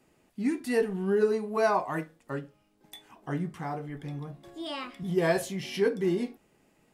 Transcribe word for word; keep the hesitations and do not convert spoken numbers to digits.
You did really well. Are, are, are you proud of your penguin? Yeah. Yes, you should be.